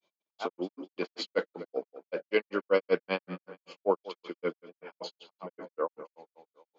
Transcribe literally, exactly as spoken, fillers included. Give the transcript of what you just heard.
absolutely despicable that gingerbread men forced to live in houses made of their own.